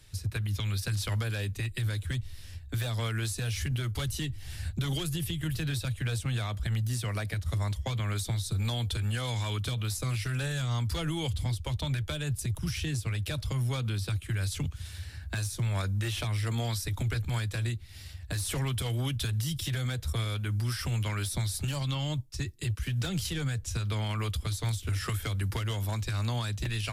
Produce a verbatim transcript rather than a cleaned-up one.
Cet habitant de Celles-sur-Belle a été évacué vers le C H U de Poitiers. De grosses difficultés de circulation hier après-midi sur l'A quatre-vingt-trois dans le sens Nantes-Niort à hauteur de Saint-Gelais. Un poids lourd transportant des palettes s'est couché sur les quatre voies de circulation. Son déchargement s'est complètement étalé sur l'autoroute. dix kilomètres de bouchons dans le sens Niort-Nantes et plus d'un kilomètre dans l'autre sens. Le chauffeur du poids lourd, vingt et un ans, a été légèrement